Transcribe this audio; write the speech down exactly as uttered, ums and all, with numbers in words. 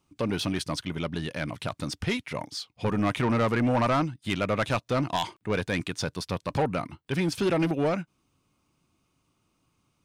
om du som lyssnar skulle vilja bli en av kattens patrons. Har du några kronor över i månaden? Gillar Döda katten? Ja, då är det ett enkelt sätt att stötta podden. Det finns fyra nivåer.